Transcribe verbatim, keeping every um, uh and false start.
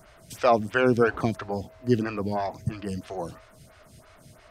felt very, very comfortable giving him the ball in game four.